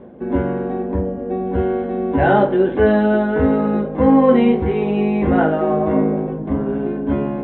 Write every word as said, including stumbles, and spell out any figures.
자 뜻은 우니 시마라